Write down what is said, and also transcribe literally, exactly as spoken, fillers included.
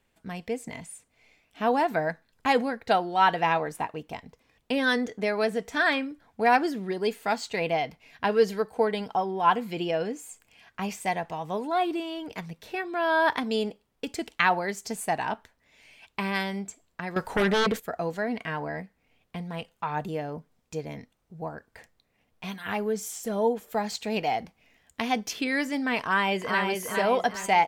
my business. However, I worked a lot of hours that weekend. And there was a time where I was really frustrated. I was recording a lot of videos. I set up all the lighting and the camera. I mean, it took hours to set up. And I recorded for over an hour and my audio didn't work. And I was so frustrated. I had tears in my eyes and eyes, I was so eyes, upset